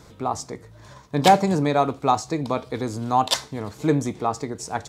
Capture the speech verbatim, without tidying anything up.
plastic. The entire thing is made out of plastic, but it is not, you know, flimsy plastic. It's actually